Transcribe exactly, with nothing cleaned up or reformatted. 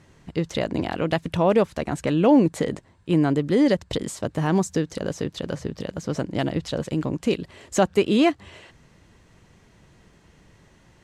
utredningar. Och därför tar det ofta ganska lång tid innan det blir ett pris. För att det här måste utredas, utredas, utredas och sen gärna utredas en gång till. Så att det är